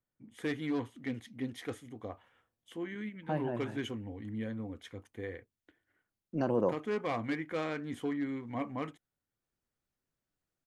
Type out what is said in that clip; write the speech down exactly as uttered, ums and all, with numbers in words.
製品を現地、現地化するとか、そういう意味でのローカリゼーションの意味合いの方が近くて、なるほど。例えばアメリカにそういうマルチ